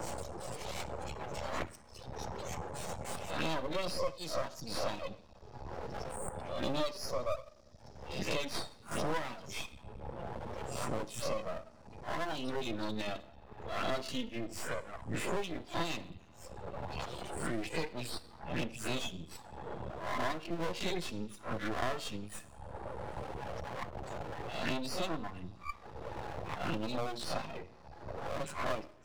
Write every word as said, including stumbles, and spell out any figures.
Now we're going to start this off to the side. You know it's set up. It takes four hours for it to set up. I don't really know that. I'll keep you before you plan for your fitness and positions. Mark your locations of your R Cs and the center line on the low side. That's quite